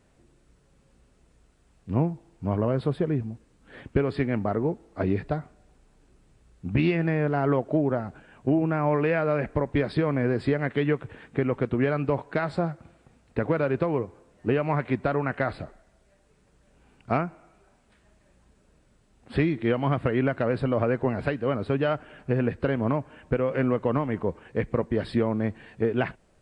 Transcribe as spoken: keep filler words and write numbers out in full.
No, no hablaba de socialismo. Pero sin embargo, ahí está. Viene la locura, una oleada de expropiaciones. Decían aquellos que los que tuvieran dos casas, ¿te acuerdas, Aristóbulo? Le íbamos a quitar una casa. ¿Ah? Sí, que íbamos a freír la cabeza en los adecos en aceite. Bueno, eso ya es el extremo, ¿no? Pero en lo económico, expropiaciones, eh, las